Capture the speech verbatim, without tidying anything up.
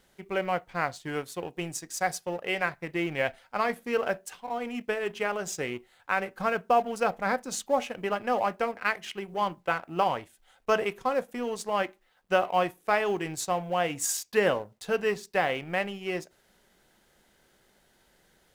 people in my past who have sort of been successful in academia, and I feel a tiny bit of jealousy, and it kind of bubbles up, and I have to squash it and be like, no, I don't actually want that life. But it kind of feels like that I failed in some way still, to this day, many years